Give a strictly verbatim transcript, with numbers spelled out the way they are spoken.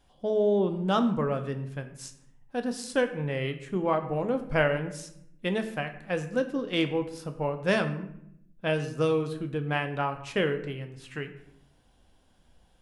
whole number of infants at a certain age who are born of parents, in effect, as little able to support them as those who demand our charity in the street.